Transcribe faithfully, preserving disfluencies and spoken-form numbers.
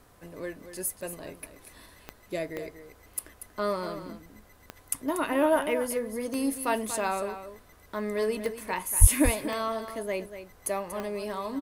and we're just been like, yeah, great. Um, no, I don't know. It was a really fun show. I'm really depressed right now because I don't want to be home.